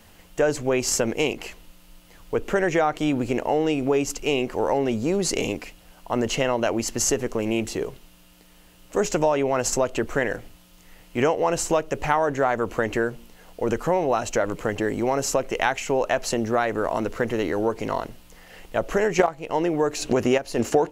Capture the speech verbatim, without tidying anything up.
does waste some ink. With Printer Jockey, we can only waste ink or only use ink on the channel that we specifically need to. First of all, you want to select your printer. You don't want to select the Power Driver printer or the Chromoblast driver printer. You want to select the actual Epson driver on the printer that you're working on. Now, Printer Jockey only works with the Epson fourteen